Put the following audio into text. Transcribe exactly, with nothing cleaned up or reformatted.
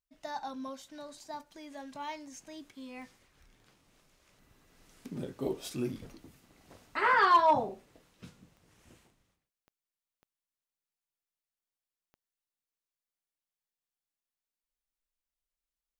The emotional stuff, please. I'm trying to sleep here. You better go to sleep. Ow!